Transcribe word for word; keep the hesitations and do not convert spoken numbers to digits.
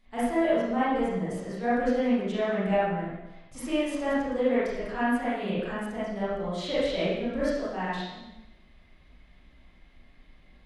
I said it was my business, as representing the German government, to see the stuff delivered to the consignee at Constantinople shipshape in Bristol fashion.